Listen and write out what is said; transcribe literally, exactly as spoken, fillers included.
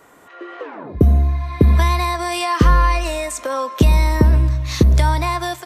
Whenever your heart is broken, don't ever